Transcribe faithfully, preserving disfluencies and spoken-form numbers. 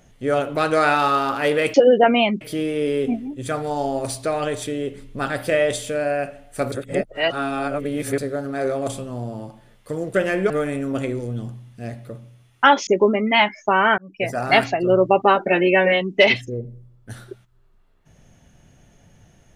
Io vado a- ai Assolutamente. vecchi, Mhm. diciamo, storici, Marrakesh, eh, Fabrique, Eh, a Rabif, secondo me loro sono comunque nel loro i numeri uno, ecco, Asse come Neffa anche. Neffa è il esatto, loro papà praticamente. sì sì.